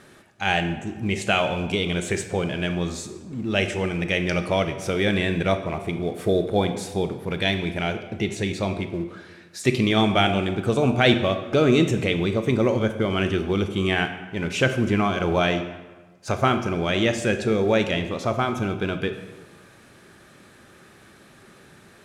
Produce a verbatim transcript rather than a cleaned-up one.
and missed out on getting an assist point, and then was later on in the game yellow carded. So he only ended up on, I think, what, four points for the, for the game week. And I did see some people sticking the armband on him, because on paper, going into the game week, I think a lot of F P L managers were looking at, you know, Sheffield United away, Southampton away. Yes, they're two away games, but Southampton have been a bit